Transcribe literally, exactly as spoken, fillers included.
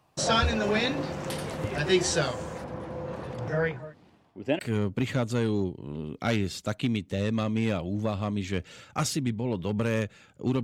Sun in the wind? I think so. Very hard. Prichádzajú aj s takými témami a úvahami, že asi by bolo dobré urobiť